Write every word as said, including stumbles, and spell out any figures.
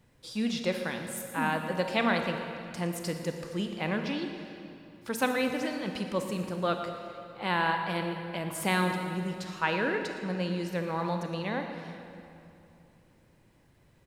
Huge difference. Uh, the, the camera, I think, tends to deplete energy for some reason, and people seem to look uh, and and sound really tired when they use their normal demeanor.